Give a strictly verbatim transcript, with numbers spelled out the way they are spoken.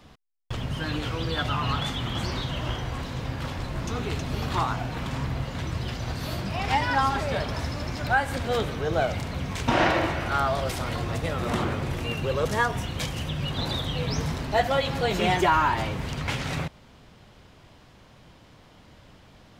سامعوا يا طعام. Okay, five. And Austin. I suppose Willow. Uh, what was her name? I can't remember her name. Willow Pelt? That's why you play She man. died.